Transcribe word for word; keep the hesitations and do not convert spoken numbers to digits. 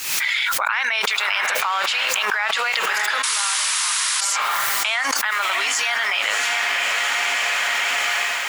where I majored in anthropology and graduated with cum laude honors. And I'm a Louisiana native.